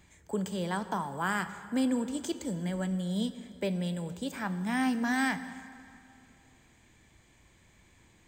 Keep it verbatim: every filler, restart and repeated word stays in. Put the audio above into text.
คุณเคเล่าต่อว่าเมนูที่คิดถึงในวันนี้เป็นเมนูที่ทำง่ายมาก